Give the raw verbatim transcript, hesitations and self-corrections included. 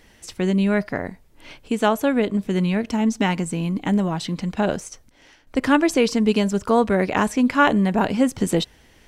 for The New Yorker. He's also written for the New York Times Magazine and the Washington Post. The conversation begins with Goldberg asking Cotton about his position.